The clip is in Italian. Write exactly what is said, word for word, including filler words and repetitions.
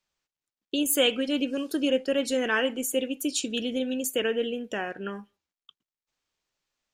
In seguito è divenuto direttore generale dei servizi civili del Ministero dell'Interno.